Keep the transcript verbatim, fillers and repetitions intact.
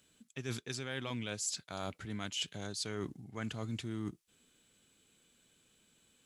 It is it's a very long list, uh, pretty much. Uh, so when talking to